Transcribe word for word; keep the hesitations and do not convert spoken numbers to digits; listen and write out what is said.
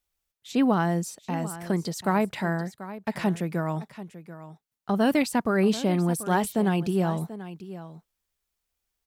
She was, she as was, Clint described as her, Clint described a country girl. A country girl. Although their separation, Although their separation was less than was ideal, less than ideal